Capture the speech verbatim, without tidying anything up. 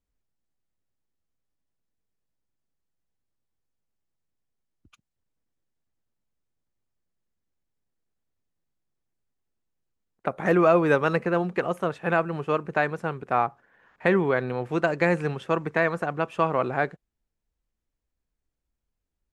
طب حلو قوي ده، ما انا كده ممكن اصلا اشحنها قبل المشوار بتاعي مثلا بتاع. حلو، يعني المفروض اجهز للمشوار بتاعي مثلا قبلها بشهر ولا حاجه.